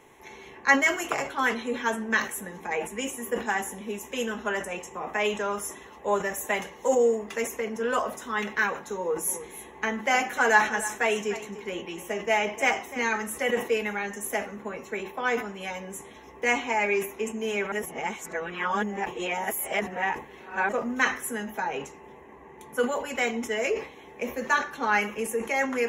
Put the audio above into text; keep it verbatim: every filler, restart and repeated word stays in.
And then we get a client who has maximum phase. This is the person who's been on holiday to Barbados, or they've spent all, they spend a lot of time outdoors, and their colour has faded completely. So their depth now, instead of being around a seven point three five on the ends, their hair is, is nearer the yes, and I've got maximum fade. So what we then do, if for that client is, again, we